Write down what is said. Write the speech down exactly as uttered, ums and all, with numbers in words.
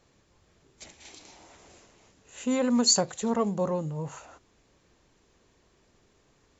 фильмы с актером бурунов